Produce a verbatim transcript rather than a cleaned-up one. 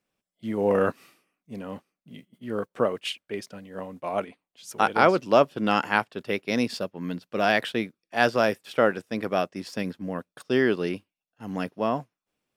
your, you know, y- your approach based on your own body. Just the way I, it I is. would love to not have to take any supplements, but I actually, as I started to think about these things more clearly, I'm like, well,